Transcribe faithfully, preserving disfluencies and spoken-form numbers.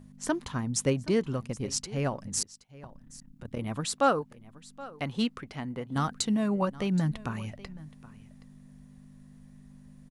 Sometimes they did look at his tail, but they never spoke, and he pretended not to know what they meant by it.